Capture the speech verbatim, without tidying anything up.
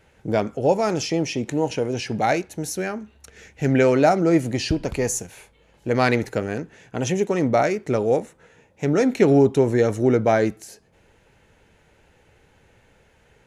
גם רוב האנשים שיקנו עכשיו איזשהו בית מסוים, הם לעולם לא יפגשו את הכסף. למה אני מתכוון? אנשים שקונים בית, לרוב, הם לא ימכרו אותו ויעברו לבית